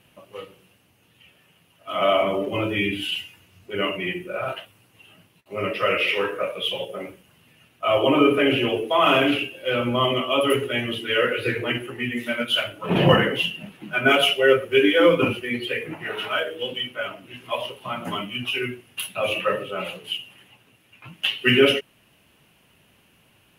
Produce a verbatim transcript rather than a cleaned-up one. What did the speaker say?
Uh, one of these, we don't need that. I'm going to try to shortcut this whole thing. Uh, one of the things you'll find, among other things there, is a link for meeting minutes and recordings. And that's where the video that is being taken here tonight will be found. You can also find them on YouTube, House of Representatives. Redistricting.